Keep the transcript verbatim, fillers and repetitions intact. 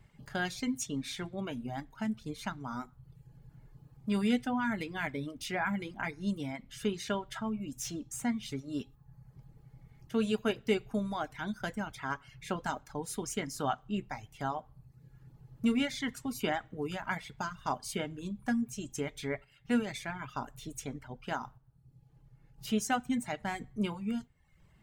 可申请十五美元宽频上网。纽约州二零二零至二零二一年税收超预期三十亿。州议会对库莫弹劾调查收到投诉线索逾百条。纽约市初选五月二十八号选民登记截止，六月十二号提前投票。取消天才班，纽约